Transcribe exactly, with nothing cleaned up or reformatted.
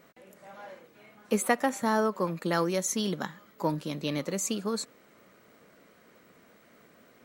Está casado con Claudia Silva, con quien tiene tres hijos.